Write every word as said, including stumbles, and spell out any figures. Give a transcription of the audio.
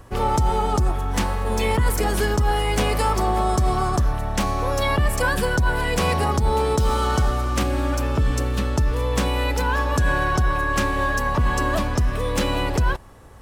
Не рассказывай никому, не рассказывай никому, никому, никому.